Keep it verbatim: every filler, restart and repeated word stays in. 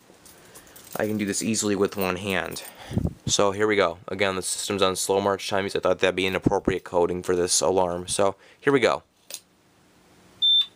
I can do this easily with one hand. So here we go. Again, the system's on slow march timings. I thought that'd be an appropriate coding for this alarm. So here we go.